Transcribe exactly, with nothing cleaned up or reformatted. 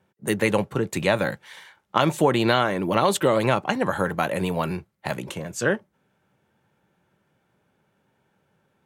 They, they don't put it together. I'm forty-nine. When I was growing up, I never heard about anyone having cancer.